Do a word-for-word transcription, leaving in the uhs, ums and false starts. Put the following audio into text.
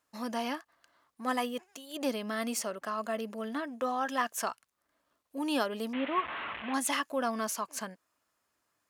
महोदया, मलाई यति धेरै मानिसहरूका अगाडि बोल्न डर लाग्छ। उनीहरूले मेरो मजाक उडाउन सक्छन्।